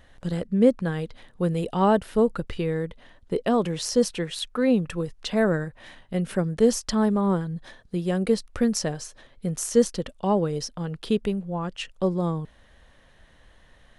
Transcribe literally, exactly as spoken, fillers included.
But at midnight, when the odd folk appeared, the elder sister screamed with terror, and from this time on the youngest princess insisted always on keeping watch alone.